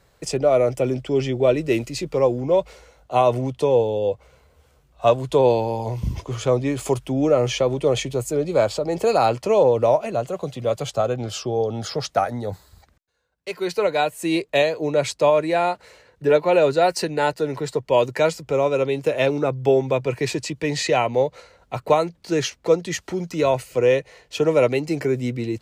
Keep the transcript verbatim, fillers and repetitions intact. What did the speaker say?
Invece no, erano talentuosi uguali, identici, però uno ha avuto ha avuto possiamo dire, fortuna, non si ha avuto una situazione diversa, mentre l'altro no, e l'altro ha continuato a stare nel suo, nel suo stagno. E questo, ragazzi, è una storia della quale ho già accennato in questo podcast, però veramente è una bomba, perché se ci pensiamo a quanti, quanti spunti offre sono veramente incredibili.